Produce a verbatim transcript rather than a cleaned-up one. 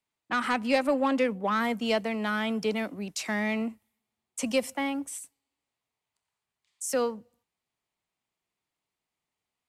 Now, have you ever wondered why the other nine didn't return to give thanks? So